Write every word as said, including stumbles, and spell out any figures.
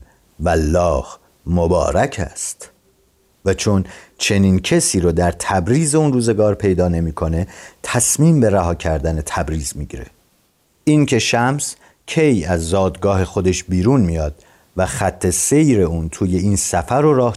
والله مبارک است. و چون چنین کسی رو در تبریز اون روزگار پیدا نمی‌کنه، تصمیم به رها کردن تبریز میگیره. این که شمس کی از زادگاه خودش بیرون میاد و خط سیر اون توی این سفر و راه